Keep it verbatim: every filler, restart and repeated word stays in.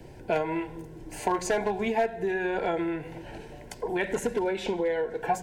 Um, for example, we had the um, we had the situation where a customer